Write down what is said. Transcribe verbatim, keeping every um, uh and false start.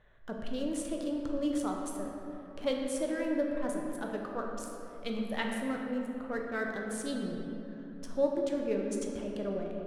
A painstaking police officer, considering the presence of a corpse in his excellently courtyard unseemly, told the dragoons to take it away.